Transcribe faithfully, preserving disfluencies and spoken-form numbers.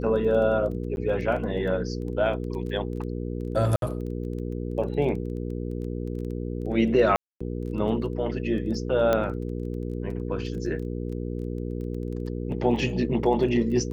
ela ia, ia viajar, né? Ia se mudar por um tempo. Aham. Uhum. Assim, o ideal, não do ponto de vista... Como é que eu posso te dizer? Um ponto de, um ponto de vista